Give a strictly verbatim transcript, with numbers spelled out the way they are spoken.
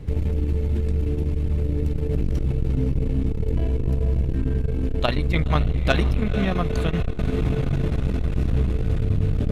Da liegt irgendwann, da liegt irgendjemand drin.